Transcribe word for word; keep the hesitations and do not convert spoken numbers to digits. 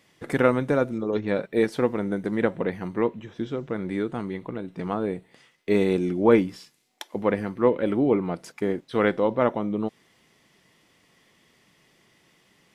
Es que realmente la tecnología es sorprendente. Mira, por ejemplo, yo estoy sorprendido también con el tema de el Waze o por ejemplo el Google Maps, que sobre todo para cuando uno